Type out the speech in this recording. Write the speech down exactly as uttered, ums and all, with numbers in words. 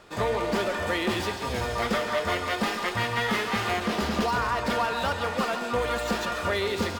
Going with a crazy cat. Why do I love you when I know you're such a crazy